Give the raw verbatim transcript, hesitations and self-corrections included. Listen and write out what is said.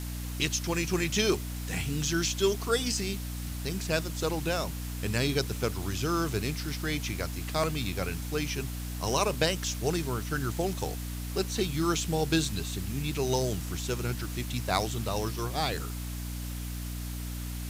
It's twenty twenty-two. Things are still crazy. Things haven't settled down. And now you got the Federal Reserve and interest rates, you got the economy, you got inflation. A lot of banks won't even return your phone call. Let's say you're a small business and you need a loan for seven hundred fifty thousand dollars or higher.